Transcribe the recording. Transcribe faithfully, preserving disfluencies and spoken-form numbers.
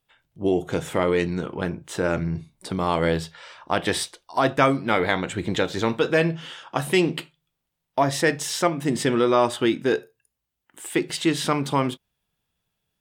Walker throw-in that went um, to Mahrez. I just, I don't know how much we can judge this on. But then I think I said something similar last week, that fixtures sometimes